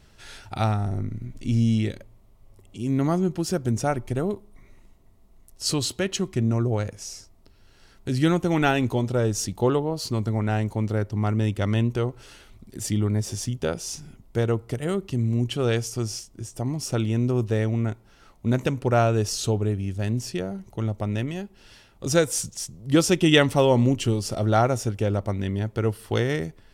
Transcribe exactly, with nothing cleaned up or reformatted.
Um, y, y nomás me puse a pensar, creo, sospecho que no lo es. Pues yo no tengo nada en contra de psicólogos, no tengo nada en contra de tomar medicamento si lo necesitas, pero creo que mucho de esto es, estamos saliendo de una, una temporada de sobrevivencia con la pandemia. O sea, yo sé que ya enfadó a muchos hablar acerca de la pandemia, pero fue